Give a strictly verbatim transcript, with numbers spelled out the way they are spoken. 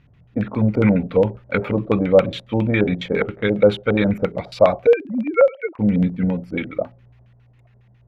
Il contenuto è frutto di vari studi e ricerche da esperienze passate in diverse community Mozilla.